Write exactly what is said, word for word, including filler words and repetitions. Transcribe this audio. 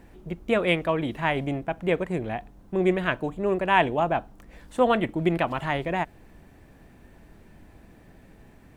นิดเดียวเองเกาหลีไทยบินแป๊บเดียวก็ถึงแล้วมึงบินไปหากูที่นู่นก็ได้หรือว่าแบบช่วงวันหยุดกูบินกลับมาไทยก็ได้